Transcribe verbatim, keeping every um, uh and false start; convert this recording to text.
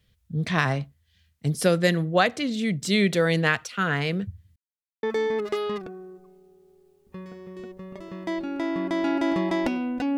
Okay. And so then what did you do during that time?